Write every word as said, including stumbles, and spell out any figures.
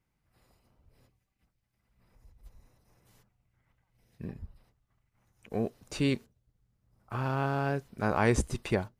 음. 오, T, 아, 난 아이에스티피야.